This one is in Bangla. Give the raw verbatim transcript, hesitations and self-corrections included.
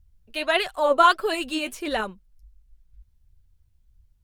একেবারে অবাক হয়ে গিয়েছিলাম!